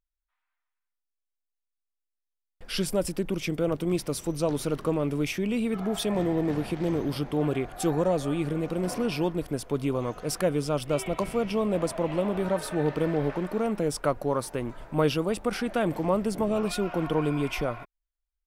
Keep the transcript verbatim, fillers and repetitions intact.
шістнадцятий тур чемпіонату міста з футзалу серед команд вищої ліги відбувся минулими вихідними у Житомирі. Цього разу ігри не принесли жодних несподіванок. ес ка «Візаж» Дасна Кофеджо не без проблем обіграв свого прямого конкурента ес ка «Коростень». Майже весь перший тайм команди змагалися у контролі м'яча.